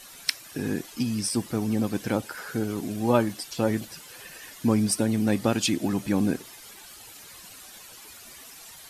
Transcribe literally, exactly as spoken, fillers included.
i zupełnie nowy track Wild Child, moim zdaniem najbardziej ulubiony.